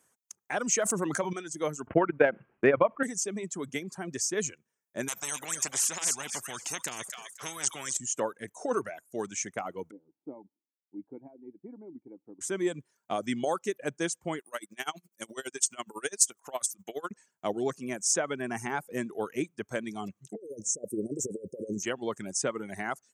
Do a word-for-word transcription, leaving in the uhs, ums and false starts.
Adam Schefter from a couple minutes ago has reported that they have upgraded Simeon to a game-time decision and that they are going to decide right before kickoff who is going to start at quarterback for the Chicago Bears. So we could have Nathan Peterman, we could have Trevor Siemian. Uh, the market at this point right now and where this number is across the board, uh, we're looking at seven and a half and or eight, depending on. We're looking at seven and a half.